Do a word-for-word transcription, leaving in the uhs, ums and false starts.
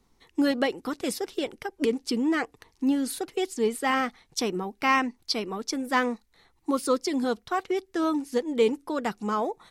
Người bệnh có thể xuất hiện các biến chứng nặng như xuất huyết dưới da, chảy máu cam, chảy máu chân răng. Một số trường hợp thoát huyết tương dẫn đến cô đặc máu